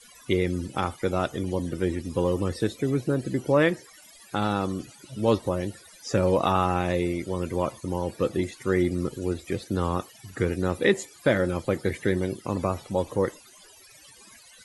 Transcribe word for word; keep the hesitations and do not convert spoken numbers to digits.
game after that in one division below my sister was meant to be playing. Um, was playing. So I wanted to watch them all, but the stream was just not good enough. It's fair enough, like they're streaming on a basketball court.